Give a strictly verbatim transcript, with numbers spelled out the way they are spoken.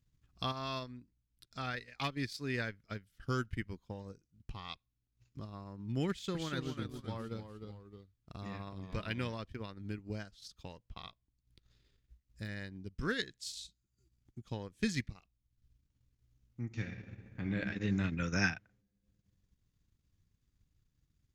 Um, I obviously I've I've heard people call it pop. Um, more so when, sure I, lived when I lived in Florida. Florida. Florida. Um, yeah. But I know a lot of people out in the Midwest call it pop, and the Brits call it fizzy pop. Okay, I, I did not know that.